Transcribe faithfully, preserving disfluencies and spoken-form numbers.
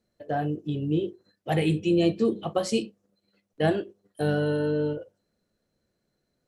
kegiatan ini pada intinya itu apa sih, dan eh,